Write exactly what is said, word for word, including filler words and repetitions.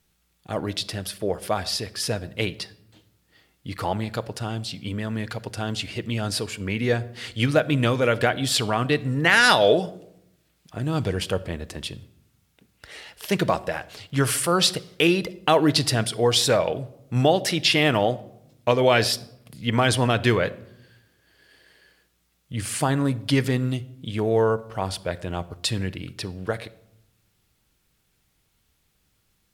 Outreach attempts four, five, six, seven, eight. You call me a couple times, you email me a couple times, you hit me on social media, you let me know that I've got you surrounded. Now, I know I better start paying attention. Think about that. Your first eight outreach attempts or so, multi-channel, otherwise you might as well not do it. You've finally given your prospect an opportunity to recognize